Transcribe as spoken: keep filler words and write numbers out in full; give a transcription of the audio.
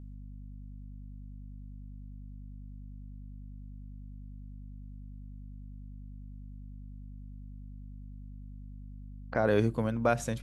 Cara, eu recomendo bastante